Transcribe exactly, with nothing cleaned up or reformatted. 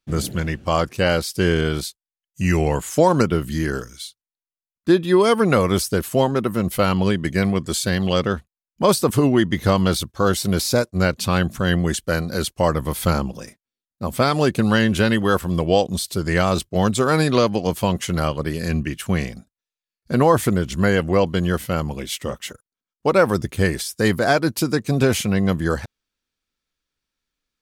This mini podcast is Your Formative Years. Did you ever notice that formative and family begin with the same letter? Most of who we become as a person is set in that time frame we spend as part of a family. Now, family can range anywhere from the Waltons to the Osborns or any level of functionality in between. An orphanage may have well been your family structure. Whatever the case, they've added to the conditioning of your